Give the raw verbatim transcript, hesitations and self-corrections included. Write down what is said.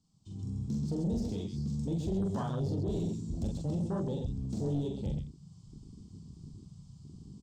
So in this case, make sure your file is a WAV at twenty-four bit forty-eight K.